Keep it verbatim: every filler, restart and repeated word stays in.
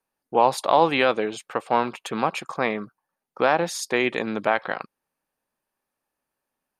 Whilst all the others performed to much acclaim, Gladys stayed in the background.